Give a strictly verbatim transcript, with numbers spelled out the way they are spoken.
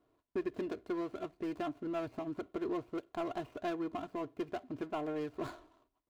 with the conductor of, of the Dance of the Marathons, but it was the L S O. We might as well give that one to Valerie as well.